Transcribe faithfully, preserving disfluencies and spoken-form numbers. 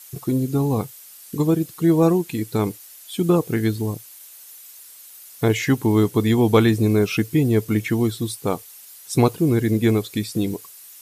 Так и не дала. Говорит, криворукие там, сюда привезла. Ощупываю под его болезненное шипение плечевой сустав. Смотрю на рентгеновский снимок.